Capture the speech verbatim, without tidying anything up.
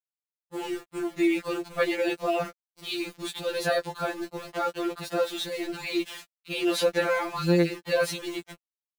Viví con un compañero de Ecuador y justo en esa época me comentaba todo lo que estaba sucediendo y, y nos aterramos de, de la similitud